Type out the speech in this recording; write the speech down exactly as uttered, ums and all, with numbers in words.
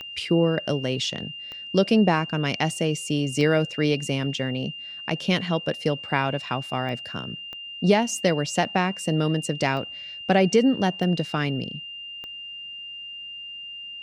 pure elation. Looking back on my S A C zero three exam journey, I can't help but feel proud of how far I've come. Yes, there were setbacks and moments of doubt, but I didn't let them define me.